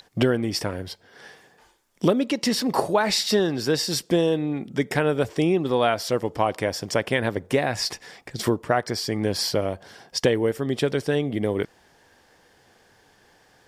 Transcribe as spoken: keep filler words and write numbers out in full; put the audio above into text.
during these times. Let me get to some questions. This has been the kind of the theme of the last several podcasts, since I can't have a guest because we're practicing this uh, stay away from each other thing. You know what it